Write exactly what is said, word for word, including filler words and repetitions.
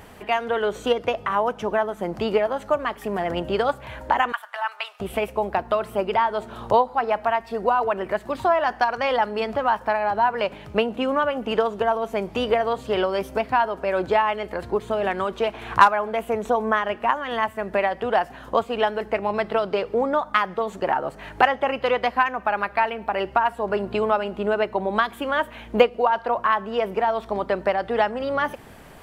marcando los siete a ocho grados centígrados con máxima de veintidós, para Mazatlán veintiséis con catorce grados. Ojo allá para Chihuahua, en el transcurso de la tarde el ambiente va a estar agradable, veintiuno a veintidós grados centígrados, cielo despejado, pero ya en el transcurso de la noche habrá un descenso marcado en las temperaturas, oscilando el termómetro de uno a dos grados. Para el territorio tejano, para McAllen, para El Paso, veintiuno a veintinueve como máximas, de cuatro a diez grados como temperatura mínimas.